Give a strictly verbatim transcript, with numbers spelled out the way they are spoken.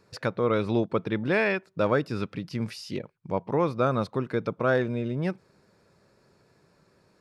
которая злоупотребляет, давайте запретим все. Вопрос, да, насколько это правильно или нет.